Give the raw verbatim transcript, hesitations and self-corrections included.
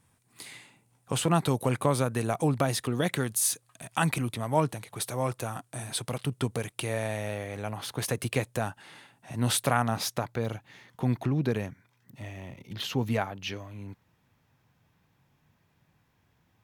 Ho suonato qualcosa della Old Bicycle Records anche l'ultima volta, anche questa volta, eh, soprattutto perché la nos- questa etichetta eh, nostrana sta per concludere eh, il suo viaggio in